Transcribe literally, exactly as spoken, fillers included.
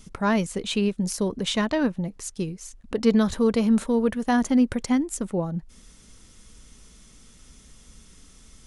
surprised that she even sought the shadow of an excuse, but did not order him forward without any pretence of one.